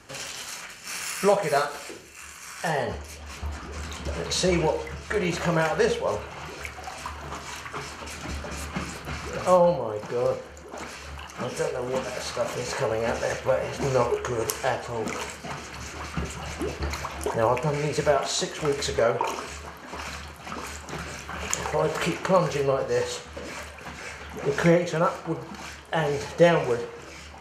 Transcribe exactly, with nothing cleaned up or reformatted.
block it up, and let's see what goodies come out of this one. Oh my god. I don't know what that stuff is coming out there, but it's not good at all. Now, I've done these about six weeks ago. If I keep plunging like this, it creates an upward and downward